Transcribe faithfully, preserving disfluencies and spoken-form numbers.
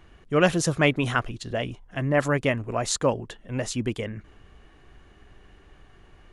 Your letters have made me happy today, and never again will I scold unless you begin.